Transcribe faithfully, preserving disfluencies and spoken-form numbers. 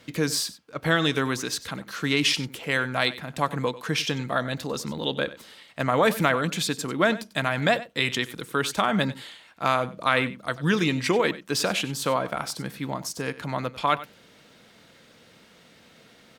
because apparently there was this kind of creation care night, kind of talking about Christian environmentalism a little bit. And my wife and I were interested, so we went, and I met A J for the first time, and uh, I, I really enjoyed the session, so I've asked him if he wants to come on the podcast.